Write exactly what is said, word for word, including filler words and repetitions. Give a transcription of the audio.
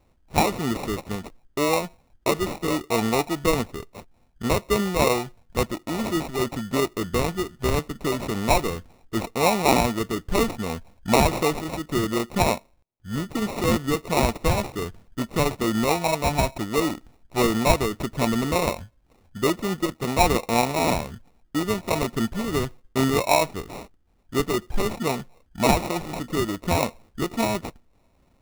housing assistance, or other state or local benefits. Let them know that the easiest way to get a benefit verification letter is online with a personal My Social Security account. You can save your time faster because they no longer have to wait for a letter to come in the mail. They can get the letter online, even from a computer in your office. With a personal My Social Security account, your tax